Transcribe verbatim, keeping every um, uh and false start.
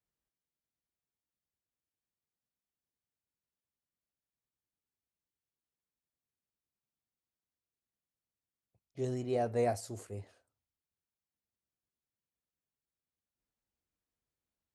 Yo diría de azufre.